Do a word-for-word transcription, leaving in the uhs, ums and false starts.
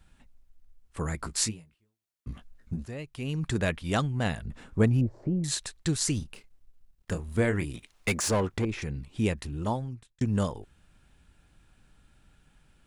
For I could see him. There came to that young man, when he ceased to seek, the very exaltation he had longed to know.